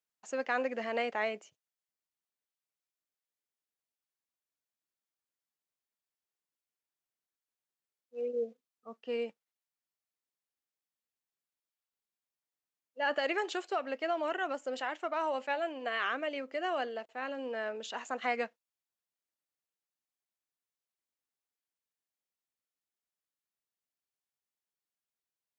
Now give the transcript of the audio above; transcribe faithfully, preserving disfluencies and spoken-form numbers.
باحسبِك عندِك دهانات عادي. أوكي، أوكي. لأ تقريبًا شُفته قبل كده مرّة، بس مش عارفة بقى هو فعلًا عملي وكده والّا فعلًا مش أحسن حاجة؟